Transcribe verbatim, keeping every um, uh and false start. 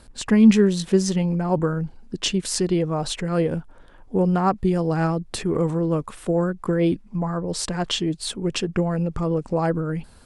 Strangers visiting Melbourne, the chief city of Australia, will not be allowed to overlook four great marble statues which adorn the public library.